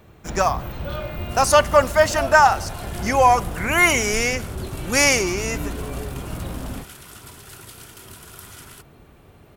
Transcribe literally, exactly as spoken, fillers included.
God. That's what confession does. You agree with